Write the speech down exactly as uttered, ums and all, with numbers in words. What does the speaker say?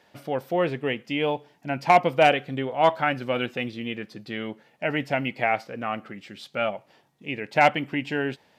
four point four is a great deal, and on top of that, it can do all kinds of other things you need it to do every time you cast a non-creature spell. Either tapping creatures,